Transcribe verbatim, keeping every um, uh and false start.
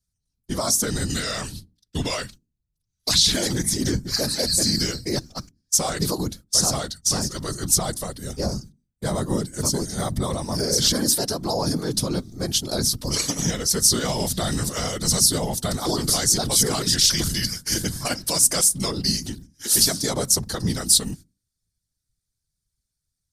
Wie war's denn in äh, Dubai? Ach, schön mit Siede. Siede. Ja. Zeit. Die war gut. Bei Zeit. Zeit. Zeit. Im Zeit wart ihr. Ja. Ja, war gut. Erzähl, war gut. Ja, plauder mal. Äh, schönes Wetter, blauer Himmel, tolle Menschen, alles super. Ja, das hättest du ja auch auf deinen, äh, das hast du ja auch auf deinen achtunddreißig Postkarten geschrieben, die in meinem Postkasten noch liegen. Ich hab die aber zum Kamin anzünden.